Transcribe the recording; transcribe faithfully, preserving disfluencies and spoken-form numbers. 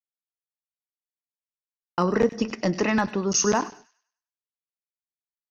Aurretik entrenatu duzula?